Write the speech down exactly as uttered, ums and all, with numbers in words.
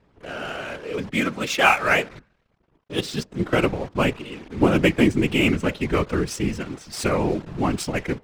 Uh, it was beautifully shot, right? It's just incredible. Like, one of the big things in the game is, like, you go through seasons. So once, like, a